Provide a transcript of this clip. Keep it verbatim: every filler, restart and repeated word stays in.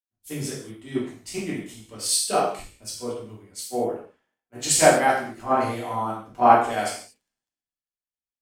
things that we do continue to keep us stuck as opposed to moving us forward. I just had Matthew McConaughey on the podcast